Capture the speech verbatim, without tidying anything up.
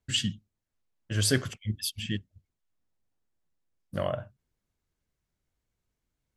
Sushi. Je sais que tu aimes les sushis. Ouais.